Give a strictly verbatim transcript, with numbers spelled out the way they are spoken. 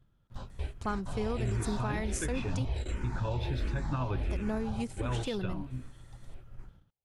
Plumfield and its environs so deep he calls his technology that no youthful Shillerman